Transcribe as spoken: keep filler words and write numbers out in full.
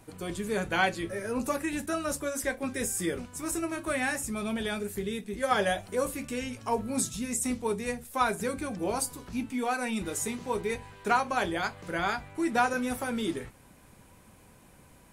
Eu tô de verdade, eu não tô acreditando nas coisas que aconteceram. Se você não me conhece, meu nome é Leandro Felipe. E olha, eu fiquei alguns dias sem poder fazer o que eu gosto e pior ainda, sem poder trabalhar pra cuidar da minha família.